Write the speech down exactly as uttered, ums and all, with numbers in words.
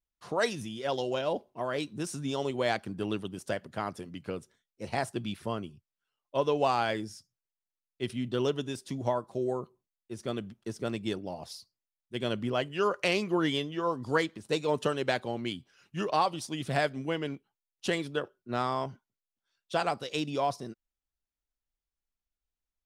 crazy, LOL. All right. This is the only way I can deliver this type of content because it has to be funny. Otherwise, if you deliver this too hardcore, it's going to, it's going to get lost. They're going to be like, you're angry and you're a rapist. They're going to turn it back on me. You're obviously having women change their, no. Shout out to A D Austin.